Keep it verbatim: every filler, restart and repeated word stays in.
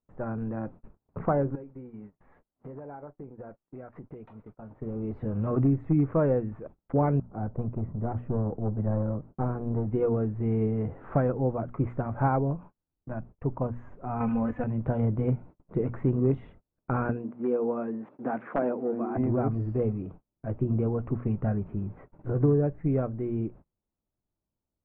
understand that fires like these, there's a lot of things that we have to take into consideration. Now, these three fires, one I think is Joshua Obadiah, and there was a fire over at Christoph Harbour that took us almost an entire day to extinguish, and there was that fire over at Ramsbury. I think there were two fatalities. So those are three of the